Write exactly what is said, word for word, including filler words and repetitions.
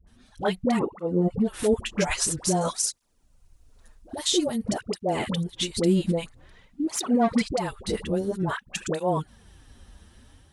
I doubt whether they can afford to dress themselves. As she went up to bed on the Tuesday evening, Miss Macnulty doubted whether the match would go on.